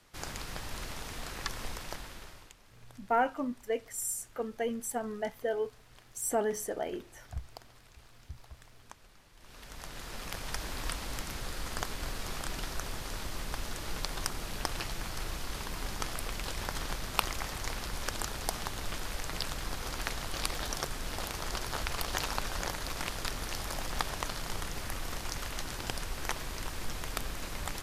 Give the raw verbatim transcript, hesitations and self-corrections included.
Barcontrix contains some methyl salicylate.